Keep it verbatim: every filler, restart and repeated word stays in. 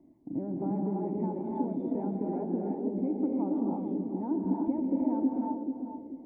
They're advising the county to inspect the residents to take precautions not to get the